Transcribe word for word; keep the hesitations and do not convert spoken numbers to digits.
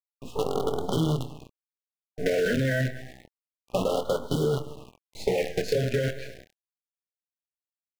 Go in there, come back up here, select the subject,